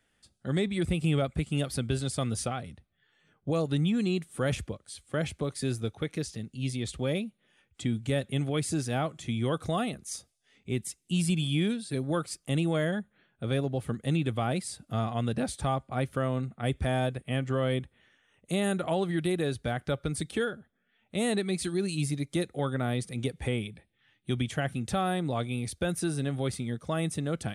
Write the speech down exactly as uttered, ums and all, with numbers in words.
Or maybe you're thinking about picking up some business on the side. Well, then you need FreshBooks. FreshBooks is the quickest and easiest way to get invoices out to your clients. It's easy to use. It works anywhere, available from any device uh, on the desktop, iPhone, iPad, Android, and all of your data is backed up and secure. And it makes it really easy to get organized and get paid. You'll be tracking time, logging expenses, and invoicing your clients in no time.